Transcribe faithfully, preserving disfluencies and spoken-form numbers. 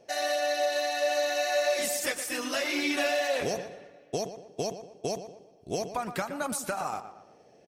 Hey, sexy lady. Op, op, op, op, op aan Gangnam Style.